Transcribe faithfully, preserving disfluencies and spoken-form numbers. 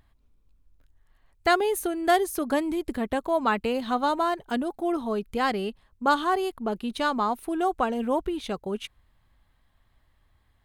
તમે સુંદર સુગંધિત ઘટકો માટે હવામાન અનુકૂળ હોય ત્યારે બહાર એક બગીચામાં ફૂલો પણ રોપી શકો છો.